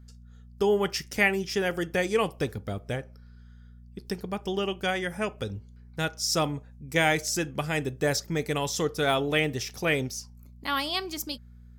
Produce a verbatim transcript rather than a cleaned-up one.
doing what you can each and every day, you don't think about that. You think about the little guy you're helping, not some guy sitting behind the desk making all sorts of outlandish claims. Now, I am just making